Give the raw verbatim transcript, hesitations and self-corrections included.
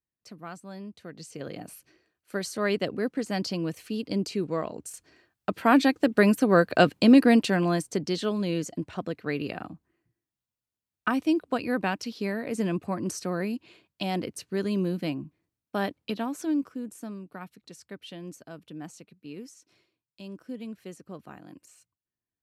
to Rosalind Tordesillas for a story that we're presenting with Feet in Two Worlds, a project that brings the work of immigrant journalists to digital news and public radio. I think what you're about to hear is an important story, and it's really moving. But it also includes some graphic descriptions of domestic abuse, including physical violence.